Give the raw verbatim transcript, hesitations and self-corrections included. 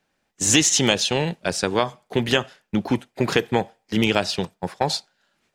estimations, à savoir combien nous coûte concrètement l'immigration en France.